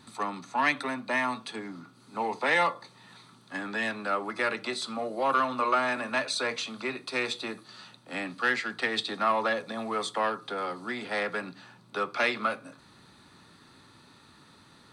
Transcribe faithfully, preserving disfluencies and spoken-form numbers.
from Franklin down to North Elk. And then uh, we got to get some more water on the line in that section, get it tested and pressure tested and all that. And then we'll start uh, rehabbing the pavement.